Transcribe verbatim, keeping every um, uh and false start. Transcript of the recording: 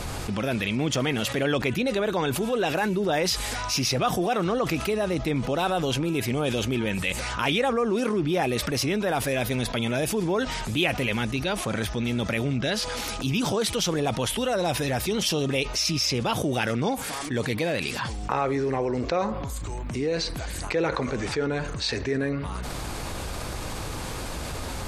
importante, ni mucho menos, pero lo que tiene que ver con el fútbol, la gran duda es si se va a jugar o no lo que queda de temporada dos mil diecinueve dos mil veinte. Ayer habló Luis Rubiales, presidente de la Federación Española de Fútbol, vía telemática, fue respondiendo preguntas y dijo esto sobre la postura de la Federación sobre si se va a jugar o no lo que queda de Liga. Ha habido una voluntad y es que las competiciones se tienen